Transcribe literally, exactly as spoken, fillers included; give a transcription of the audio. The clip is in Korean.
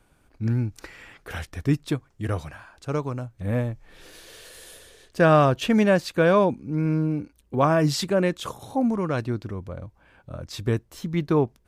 음, 그럴 때도 있죠. 이러거나 저러거나. 예. 자, 최민아 씨가요. 음, 와, 이 시간에 처음으로 라디오 들어봐요. 어, 집에 티비도